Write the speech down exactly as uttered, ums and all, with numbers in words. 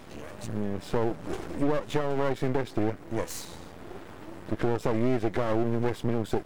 Yeah, so you work at Channel Racing Best, do you? Yes. Because I say years ago in West Middlesex